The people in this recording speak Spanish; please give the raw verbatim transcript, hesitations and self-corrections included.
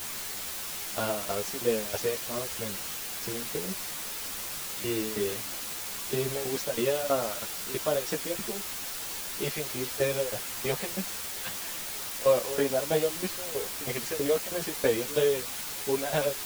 uh, sí le hacía acknowledgement siguiente. Y, y me gustaría ir para ese tiempo y fingir ser Diógenes, o orinarme yo mismo, fingir ser Diógenes y pedirle una